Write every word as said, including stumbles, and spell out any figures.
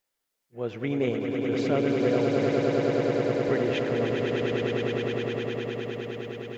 was renamed the Southern Railway, British Columbia.